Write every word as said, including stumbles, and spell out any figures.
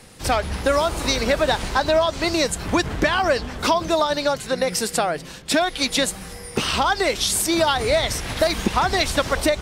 turret. They're onto the inhibitor, and there are minions with Baron conga lining onto the Nexus turret. Turkey just punish C I S. They punish the protect.